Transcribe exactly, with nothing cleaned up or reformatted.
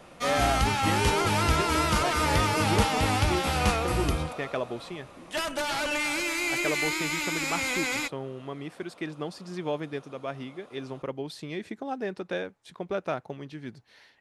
É, o gênero, o grupo dos cangurus, que tem aquela bolsinha. Aquela bolsinha a gente chama de marsúpio. São mamíferos que eles não se desenvolvem dentro da barriga, eles vão pra bolsinha e ficam lá dentro até se completar como indivíduo.